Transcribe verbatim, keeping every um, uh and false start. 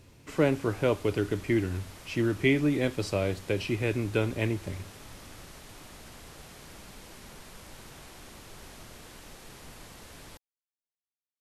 her friend for help with her computer. She repeatedly emphasized that she hadn't done anything.